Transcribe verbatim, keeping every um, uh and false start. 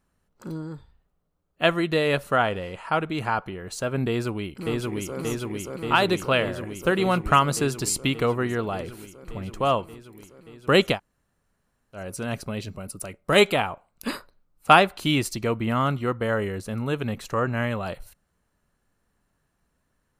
Mm. Every day of Friday. How to be happier. Seven days a week. Days a week. Days a week. I declare. thirty-one promises to speak over your life. twenty twelve. Breakout. Sorry, it's an exclamation point. So it's like breakout. Five keys to go beyond your barriers and live an extraordinary life.